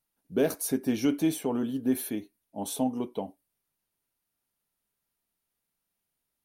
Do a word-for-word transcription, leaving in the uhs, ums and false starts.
Berthe s'était jetée sur le lit défait, en sanglotant.